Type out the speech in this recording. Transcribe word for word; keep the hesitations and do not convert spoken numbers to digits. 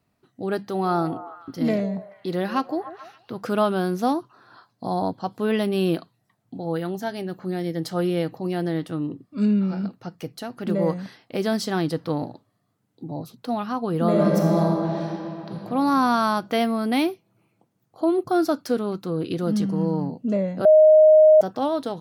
오랫동안 이제 네. 일을 하고 또 그러면서 어, 밥보일랜이 뭐 영상이든 공연이든 저희의 공연을 좀 음. 바, 봤겠죠. 그리고 네. 에이전시랑 이제 또 뭐 소통을 하고 이러면서 네. 또 코로나 때문에 홈 콘서트로도 이루어지고 음. 네. 떨어져